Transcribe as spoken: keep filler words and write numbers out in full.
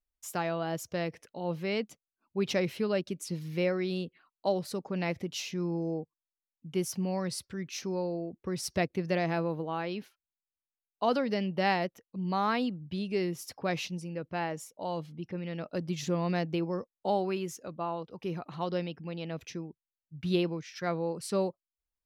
style aspect of it, which I feel like it's very also connected to this more spiritual perspective that I have of life. Other than that, my biggest questions in the past of becoming an, a digital nomad, they were always about, okay, h- how do I make money enough to be able to travel? So